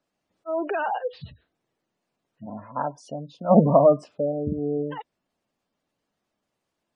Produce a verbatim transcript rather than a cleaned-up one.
Oh gosh. I have some snowballs for you.